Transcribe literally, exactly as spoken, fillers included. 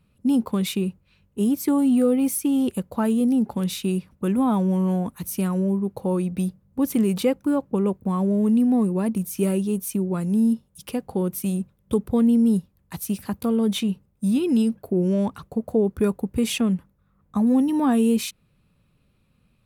ní nǹkan ṣe, èyí tí ó yọrí sí ẹ̀kọ́ ayé ní nǹkan ṣe pẹ̀lú àwòrán àti àwọn orúkọ ibi. Bó tilẹ̀ jẹ́ pé ọ̀pọ̀lọpọ̀ àwọn onímọ̀ ìwádìí ti ayé ti wà ní ìkẹ́kọ̀ọ́ ti toponymy àti cartology, yìí ní kò wọn àkókò preoccupation àwọn onímọ̀ ayé ṣe